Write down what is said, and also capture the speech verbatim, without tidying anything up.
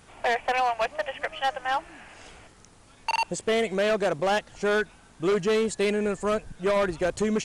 seventy-one, what's the description of the male? Hispanic male, got a black shirt, blue jeans, standing in the front yard. He's got two machines.